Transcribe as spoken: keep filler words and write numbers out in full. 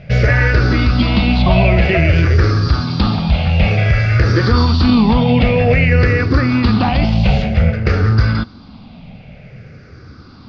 Those who roll the wheel and play the dice.